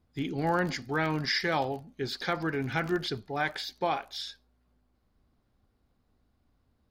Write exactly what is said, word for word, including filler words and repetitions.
The orange-brown shell is covered in hundreds of black spots.